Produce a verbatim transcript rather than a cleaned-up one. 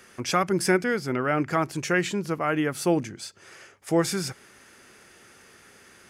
on shopping centers and around concentrations of I D F soldiers. Forces